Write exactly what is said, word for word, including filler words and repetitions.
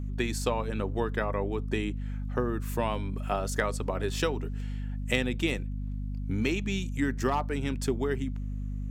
they saw in the workout or what they heard from uh, scouts about his shoulder. And again, maybe you're dropping him to where he